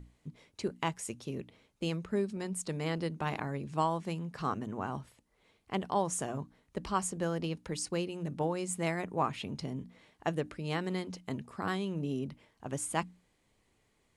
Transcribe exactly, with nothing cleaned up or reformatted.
to execute the improvements demanded by our evolving Commonwealth, and also the possibility of persuading the boys there at Washington of the preeminent and crying need of a sec-